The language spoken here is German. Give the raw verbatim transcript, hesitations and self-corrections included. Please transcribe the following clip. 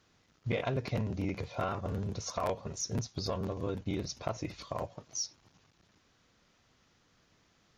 Wir alle kennen die Gefahren des Rauchens, insbesondere die des Passivrauchens.